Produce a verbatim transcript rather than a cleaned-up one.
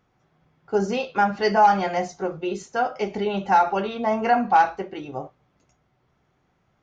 Così Manfredonia n'è sprovvisto e Trinitapoli n'è in gran parte privo.